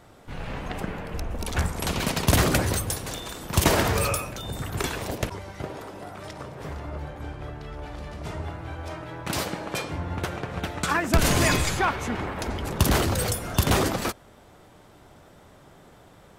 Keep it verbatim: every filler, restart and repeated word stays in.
Eyes up there, shot you!